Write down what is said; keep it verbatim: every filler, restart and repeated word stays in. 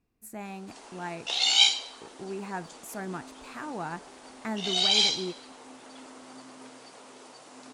saying, like, we have so much power, and the way that we